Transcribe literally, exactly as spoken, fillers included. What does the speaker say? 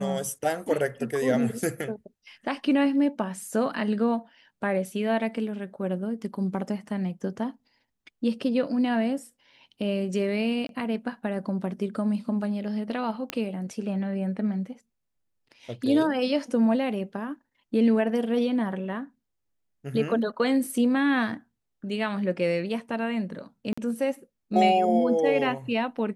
no es tan Ay, correcto qué que digamos. curioso. ¿Sabes que una vez me pasó algo parecido ahora que lo recuerdo? Y te comparto esta anécdota. Y es que yo una vez eh, llevé arepas para compartir con mis compañeros de trabajo, que eran chilenos, evidentemente. Ok. Y uno de ellos tomó la arepa y en lugar de rellenarla, le Ujú. colocó encima, digamos, lo que debía estar adentro. Entonces me dio mucha Oh, gracia